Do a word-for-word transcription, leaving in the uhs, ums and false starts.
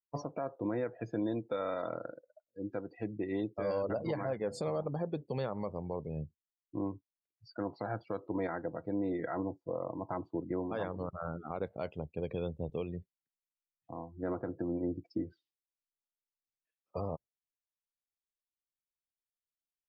الوصفة بتاعة التومية، بحيث ان انت انت بتحب ايه اه لا تاكله اي معاك. حاجه، بس انا انا بحب التوميه عامه برضه يعني. مم. بس كانوا بصراحة شوية تومية عجب، كأني عامله في مطعم سوري، جيبه اه من يا عم، عنده. انا عارف اكلك كده كده، انت هتقول لي. اه، ياما اكلت من ايدي كتير. اه